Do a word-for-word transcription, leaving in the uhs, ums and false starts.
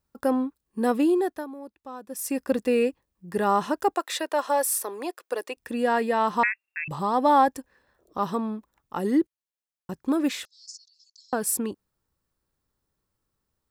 अस्माकं नवीनतमोत्पादस्य कृते ग्राहकपक्षतः सम्यक् प्रतिक्रियायाः अभावात् अहं अल्पम् आत्मविश्वासरहितः अस्मि।